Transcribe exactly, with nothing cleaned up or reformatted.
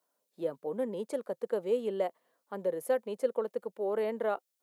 என் பொண்ணு நீச்சல் கத்துக்கவே இல்ல, அந்த ரிசார்ட் நீச்சல் குளத்துக்கு போறேன்றா.